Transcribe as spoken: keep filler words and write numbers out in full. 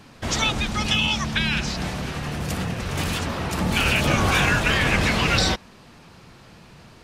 Drop it from the overpass! Gotta do better, man, if you want to...